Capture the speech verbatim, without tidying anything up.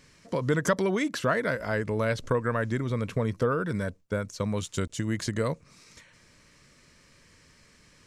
Well, it's been a couple of weeks, right? I, I the last program I did was on the twenty-third, and that that's almost uh, two weeks ago.